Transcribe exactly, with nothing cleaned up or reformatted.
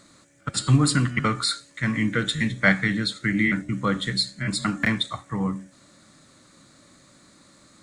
Customers and clerks can interchange packages freely until purchase and sometimes afterward.